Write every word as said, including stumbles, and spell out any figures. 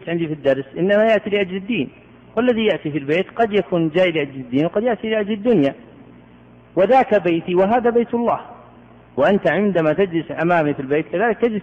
عندي في الدرس إنما يأتي لأجل الدين، والذي يأتي في البيت قد يكون جاي لأجل الدين وقد يأتي لأجل الدنيا، وذاك بيتي وهذا بيت الله، وأنت عندما تجلس أمامي في البيت كذلك تجلس